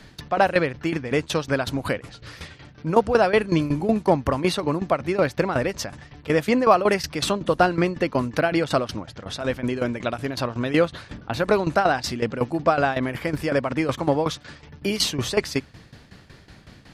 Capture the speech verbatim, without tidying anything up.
para revertir derechos de las mujeres. No puede haber ningún compromiso con un partido de extrema derecha, que defiende valores que son totalmente contrarios a los nuestros. Ha defendido en declaraciones a los medios, al ser preguntada si le preocupa la emergencia de partidos como Vox y sus éxitos